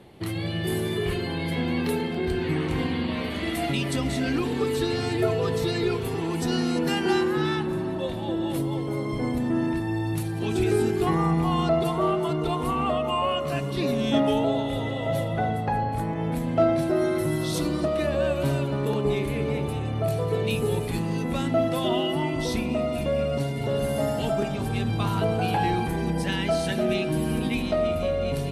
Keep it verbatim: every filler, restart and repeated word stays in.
你总是如此如此如此的冷漠，我却是多么多么多么的寂寞。时隔多年，你我各奔东西，我会永远把你留在生命里。